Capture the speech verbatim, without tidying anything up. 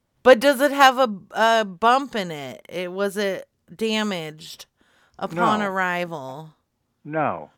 But does it have a, a bump in it? It was it damaged upon no. arrival? No.